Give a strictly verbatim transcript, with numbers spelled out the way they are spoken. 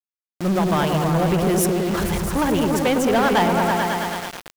I'm not buying anymore because oh, they're bloody expensive, aren't they?